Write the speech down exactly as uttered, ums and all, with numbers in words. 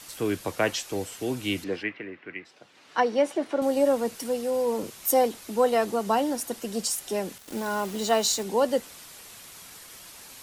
и по качеству услуги для жителей и туристов. А если формулировать твою цель более глобально, стратегически на ближайшие годы,